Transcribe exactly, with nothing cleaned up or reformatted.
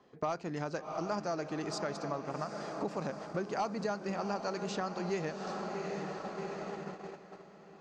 पाक है, लिहाजा अल्लाह ताला के लिए इसका इस्तेमाल करना कुफ्र है। बल्कि आप भी जानते हैं अल्लाह ताला की शान तो ये है